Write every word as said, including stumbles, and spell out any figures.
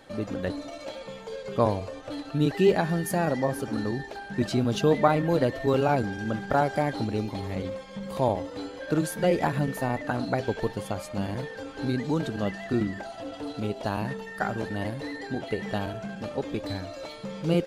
ដូចមិនដេចកមាគីអហិង្សារបស់សិទ្ធិមនុស្សគឺជាមធ្យោបាយមួយដែលធ្វើឡើងមិនប្រើការគំរាមកំហែងខទ្រឹស្ដីអហិង្សាតាមបែបពុទ្ធសាសនាមានបួនចំណុចគឺមេត្តាករុណាមុទិតានិងឧបេក្ខាមេ